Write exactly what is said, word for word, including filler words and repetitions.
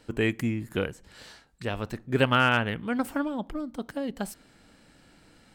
Vou ter que coisa. Já vou ter que gramar, mas não faz mal, pronto, ok, está-se.